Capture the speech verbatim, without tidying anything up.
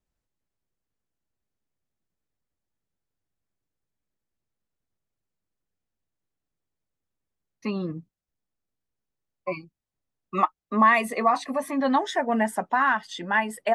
Sim. É. Ma- Mas eu acho que você ainda não chegou nessa parte, mas